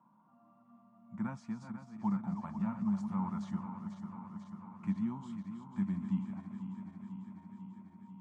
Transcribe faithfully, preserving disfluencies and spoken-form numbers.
Gracias por acompañar nuestra oración. Que Dios te bendiga.